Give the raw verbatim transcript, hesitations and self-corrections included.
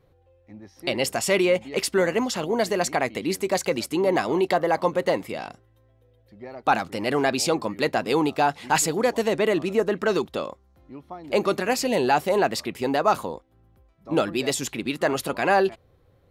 En esta serie exploraremos algunas de las características que distinguen a Única de la competencia. Para obtener una visión completa de Única, asegúrate de ver el vídeo del producto. Encontrarás el enlace en la descripción de abajo. No olvides suscribirte a nuestro canal